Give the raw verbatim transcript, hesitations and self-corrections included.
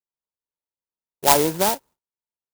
Why is that?